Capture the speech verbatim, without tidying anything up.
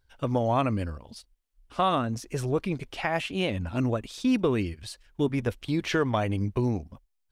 of Moana Minerals. Hans is looking to cash in on what he believes will be the future mining boom.